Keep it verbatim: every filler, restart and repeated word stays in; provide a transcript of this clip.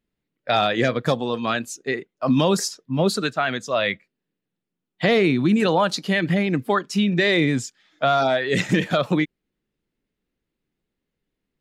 Uh, you have a couple of months. It, uh, most most of the time, it's like, hey, we need to launch a campaign in fourteen days. Uh, you know, we